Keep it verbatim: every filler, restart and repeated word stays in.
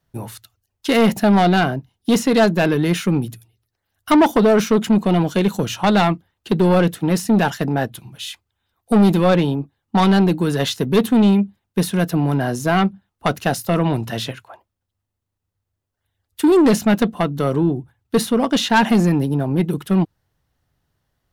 افتاد که احتمالاً یه سری از دلایلش رو میدونید. اما خدا رو شکر میکنم و خیلی خوشحالم که دوباره تونستیم در خدمتتون باشیم. امیدواریم مانند گذشته بتونیم به صورت منظم پادکست‌ها رو منتشر کنیم. تو این قسمت پاددارو به سراغ شرح زندگی نامه دکتر